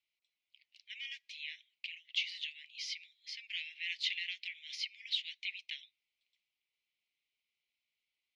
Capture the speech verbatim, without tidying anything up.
La malattia, che lo uccise giovanissimo, sembrava aver accelerato al massimo la sua attività.